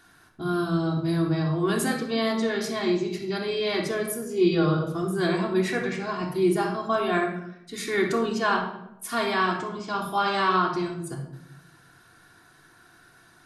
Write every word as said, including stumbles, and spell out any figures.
嗯，没有没有，我们在这边就是现在已经成家立业，就是自己有房子，然后没事儿的时候还可以在后花园儿，就是种一下菜呀，种一下花呀，这样子。